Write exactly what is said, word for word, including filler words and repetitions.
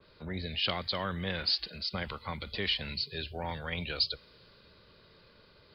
The reason shots are missed in sniper competitions is wrong range estimation.